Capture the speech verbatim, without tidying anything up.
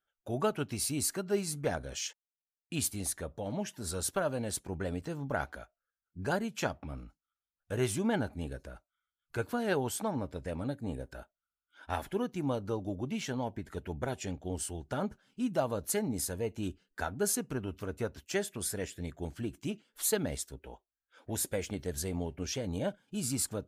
когато ти се иска да избягаш. Истинска помощ за справяне с проблемите в брака. Гари Чапман. Резюме на книгата. Каква е основната тема на книгата? Авторът има дългогодишен опит като брачен консултант и дава ценни съвети как да се предотвратят често срещани конфликти в семейството. Успешните взаимоотношения изискват